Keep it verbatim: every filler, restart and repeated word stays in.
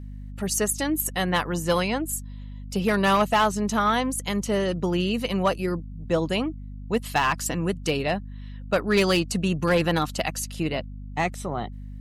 persistence and that resilience to hear no a thousand times and to believe in what you're building with facts and with data, but really to be brave enough to execute it. Excellent.